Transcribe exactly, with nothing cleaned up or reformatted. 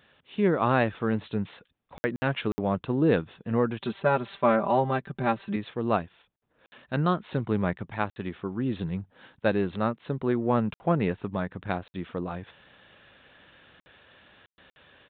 Here I, for instance, quite naturally want to live in order to satisfy all my capacities for life, and not simply my capacity for reasoning, that is, not simply one twentieth of my capacity for life,